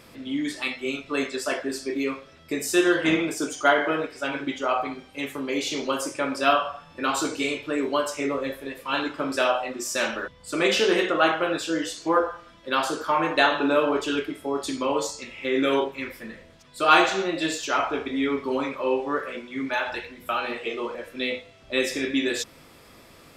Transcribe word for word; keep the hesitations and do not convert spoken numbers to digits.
news and gameplay just like this video, consider hitting the subscribe button because I'm going to be dropping information once it comes out, and also gameplay once Halo Infinite finally comes out in December. So make sure to hit the like button to show your support, and also comment down below what you're looking forward to most in Halo Infinite. So I G N just dropped a video going over a new map that can be found in Halo Infinite, and it's going to be the